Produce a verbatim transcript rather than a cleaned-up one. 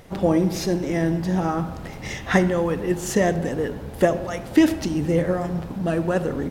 points, and, and uh, I know it, it said that it felt like fifty there on my weather report.